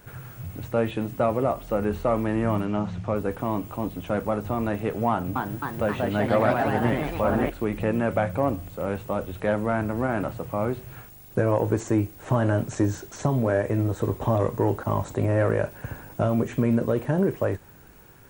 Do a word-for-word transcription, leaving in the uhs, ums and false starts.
the stations double up, so there's so many on, and I suppose they can't concentrate. By the time they hit one, one, one station, station, they go out to the next. By the next weekend, they're back on. So it's like just going round and round, I suppose. There are obviously finances somewhere in the sort of pirate broadcasting area, um, which mean that they can replace